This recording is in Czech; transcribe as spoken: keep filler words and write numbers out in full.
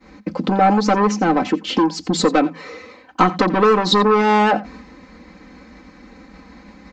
jako tu mámu zaměstnáváš určitým způsobem. A to byly rozhodně